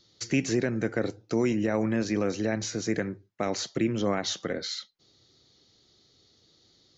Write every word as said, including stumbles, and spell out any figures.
Els dits eren de cartó i llaunes i les llances eren pals prims o aspres.